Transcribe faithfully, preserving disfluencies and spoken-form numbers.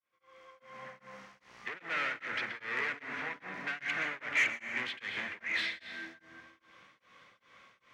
In America today, an important national election is taking place.